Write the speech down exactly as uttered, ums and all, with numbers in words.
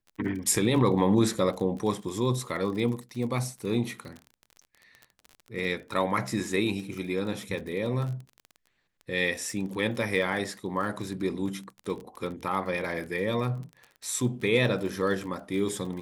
Você lembra alguma música que ela compôs pros outros, cara? Eu lembro que tinha bastante, cara. É, Traumatizei Henrique e Juliana, acho que é dela. É, cinquenta reais que o Marcos e Belucci to- cantava era dela. Supera do Jorge Mateus, se eu não me